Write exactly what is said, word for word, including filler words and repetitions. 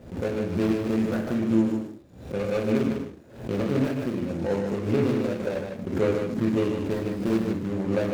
because people can